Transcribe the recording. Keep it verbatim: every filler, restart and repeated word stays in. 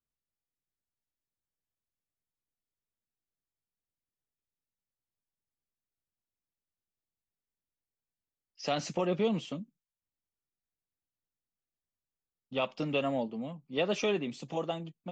Sen spor yapıyor musun? Yaptığın dönem oldu mu? Ya da şöyle diyeyim, spordan gitme